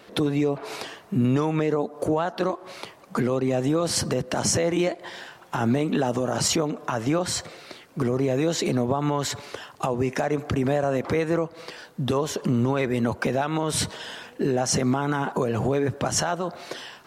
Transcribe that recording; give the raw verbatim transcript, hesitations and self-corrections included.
Estudio número cuatro, gloria a Dios, de esta serie, amén, la adoración a Dios, gloria a Dios, y nos vamos a ubicar en Primera de Pedro dos nueve. Nos quedamos la semana o el jueves pasado